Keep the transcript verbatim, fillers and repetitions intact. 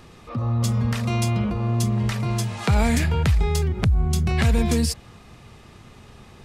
I haven't been